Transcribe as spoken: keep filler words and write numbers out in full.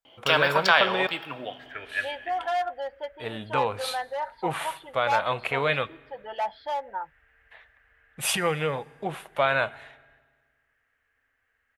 แกไม่เข้าใจหรอว่าพี่เป็นห่วงEl dos. Uf, pana, aunque bueno. ¿Sí o no? Uf, pana.